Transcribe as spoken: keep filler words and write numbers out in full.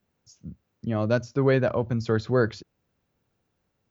you know, that's the way that open source works.